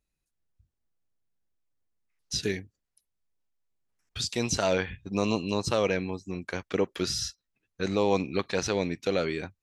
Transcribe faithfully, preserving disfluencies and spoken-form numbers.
Sí, pues quién sabe, no, no, no sabremos nunca, pero pues es lo, bon- lo que hace bonito la vida.